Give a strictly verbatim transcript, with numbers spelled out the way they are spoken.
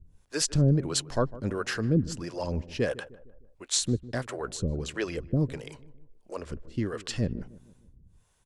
This time it was parked under a tremendously long shed, which Smith afterwards saw was really a balcony, one of a tier of ten.